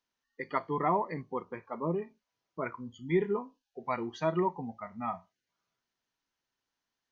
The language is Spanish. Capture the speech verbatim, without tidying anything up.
Es capturado en por pescadores para consumirlo o para usarlo como carnada.